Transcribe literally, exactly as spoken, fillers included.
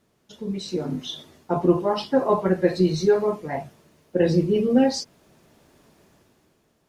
Les comissions, a proposta o per decisió del ple, presidint-les